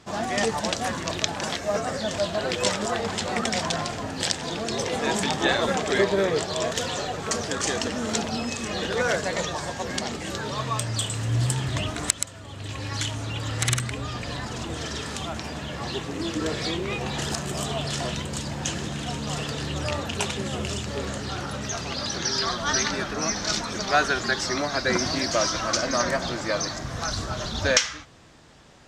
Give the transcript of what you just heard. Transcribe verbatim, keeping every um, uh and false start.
بازر التاكسي مو حدا يجي بازر هلا انه عم ياخذوا زياده.